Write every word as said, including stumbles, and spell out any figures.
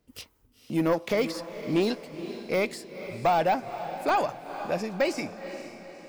You know, cakes, milk, eggs, butter, flour. That's it, basic.